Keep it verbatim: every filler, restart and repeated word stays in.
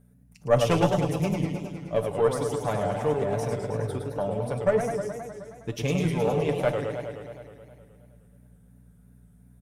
Russia will continue, of course, to supply natural gas in accordance with volumes and prices. The changes will only affect